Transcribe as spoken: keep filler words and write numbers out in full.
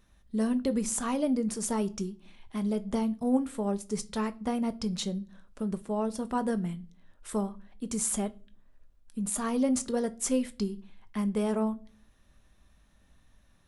Learn to be silent in society, and let thine own faults distract thine attention from the faults of other men. For it is said, in silence dwelleth safety, and thereon